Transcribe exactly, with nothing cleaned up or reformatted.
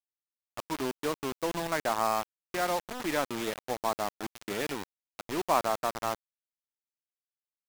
အခုလိုပြောဆိုသုံးနှုန်းလိုက်တာဟာဆရာတော်ဦးဝီရသူရဲ့အပေါ်မှာသာမူတည်တယ်လို့အမျိုးဘာသာသာသနာ